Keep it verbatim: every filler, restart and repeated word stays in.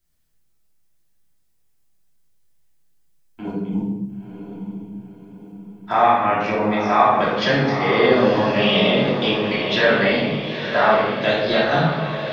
हाँ हाँ, जो अमिताभ बच्चन थे उन्होंने एक पिक्चर में किरदार अदा किया था।